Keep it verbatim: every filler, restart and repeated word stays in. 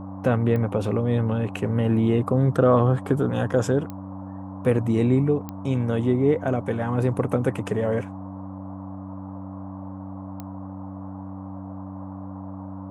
también me pasó lo mismo, de que me lié con trabajos que tenía que hacer, perdí el hilo y no llegué a la pelea más importante que quería ver.